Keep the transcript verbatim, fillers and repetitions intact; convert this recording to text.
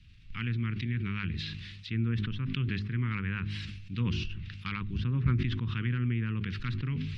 Alex Martínez Nadales, siendo estos actos de extrema gravedad. dos. Al acusado Francisco Javier Almeida López Castro,